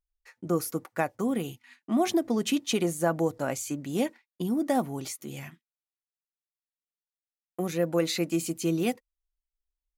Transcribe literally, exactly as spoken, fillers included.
доступ к которой можно получить через заботу о себе и удовольствие. Уже больше десяти лет